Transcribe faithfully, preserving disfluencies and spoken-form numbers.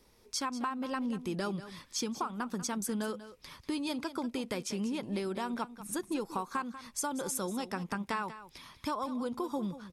một trăm ba mươi lăm nghìn tỷ đồng, chiếm khoảng năm phần trăm dư nợ. Tuy nhiên, các công ty tài chính hiện đều đang gặp rất nhiều khó khăn do nợ xấu ngày càng tăng cao. Theo ông Nguyễn Quốc Hùng,